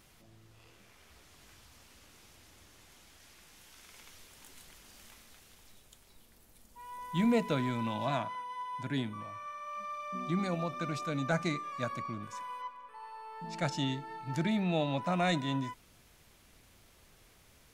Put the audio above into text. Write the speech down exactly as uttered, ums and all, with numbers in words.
夢というのは、ドリームは夢を持ってる人にだけやってくるんですよ。しかしドリームを持たない現実